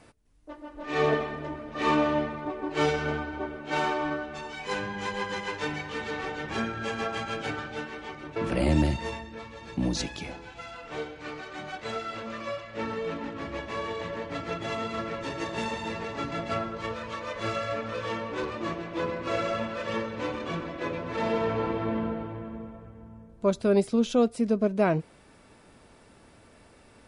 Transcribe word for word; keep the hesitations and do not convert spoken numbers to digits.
Vreme muzike. Poštovani slušaoci, dobar dan.